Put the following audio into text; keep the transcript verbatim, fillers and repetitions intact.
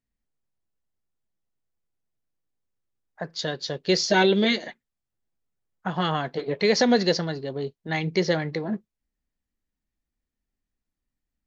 अच्छा अच्छा, किस साल में? हाँ हाँ, ठीक है ठीक है, समझ गया समझ गया भाई, नाइनटीन सेवेंटी वन।